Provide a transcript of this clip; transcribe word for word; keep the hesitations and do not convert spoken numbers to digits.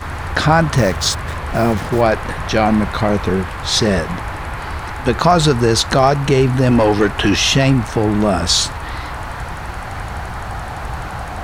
context of what John MacArthur said. Because of this, God gave them over to shameful lust.